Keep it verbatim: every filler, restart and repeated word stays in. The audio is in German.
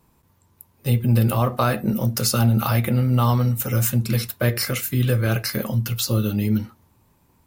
Neben den Arbeiten unter seinem eigenen Namen veröffentlicht Becker viele Werke unter Pseudonymen.